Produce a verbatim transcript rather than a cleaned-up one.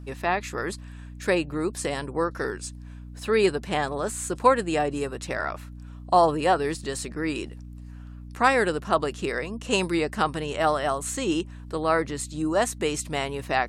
manufacturers, trade groups, and workers. Three of the panelists supported the idea of a tariff. All the others disagreed. Prior to the public hearing, Cambria Company L L C, the largest U S based manufacturer,